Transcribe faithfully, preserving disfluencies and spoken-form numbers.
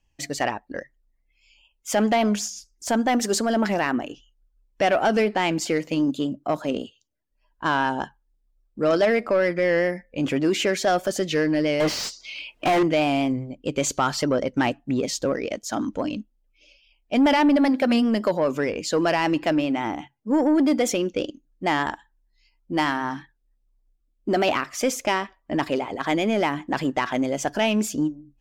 ko sa Rappler. Sometimes, sometimes gusto mo lang makiramay. Pero other times you're thinking, okay, uh, roll a recorder, introduce yourself as a journalist, and then it is possible it might be a story at some point. And marami naman kaming nagko-cover eh. So marami kami na who, who did the same thing. Na, na, na may access ka, na nakilala ka na nila, nakita ka nila sa crime scene.